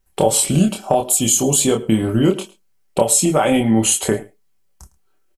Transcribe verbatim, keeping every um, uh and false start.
Das Lied hat sie so sehr berührt, dass sie weinen musste.